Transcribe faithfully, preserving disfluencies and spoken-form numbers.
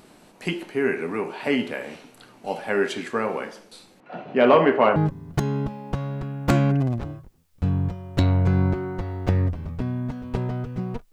peak period, a real heyday of heritage railways. Yeah, long before I...